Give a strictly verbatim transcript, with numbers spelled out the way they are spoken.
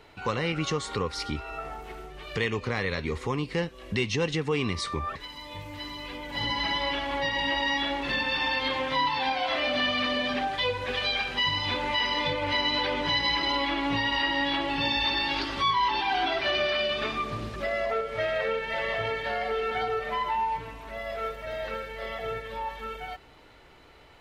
Nicolaevici Ostrovski. Prelucrare radiofonică de George Voinescu.